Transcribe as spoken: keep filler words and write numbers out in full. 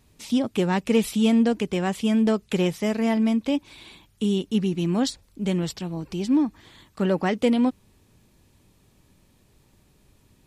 que va creciendo, que te va haciendo crecer realmente y, y vivimos de nuestro bautismo. Con lo cual tenemos